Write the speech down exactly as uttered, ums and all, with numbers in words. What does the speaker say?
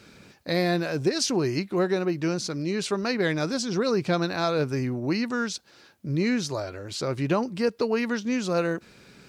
And this week, we're going to be doing some news from Mayberry. Now, this is really coming out of the Weavers newsletter. So if you don't get the Weavers newsletter,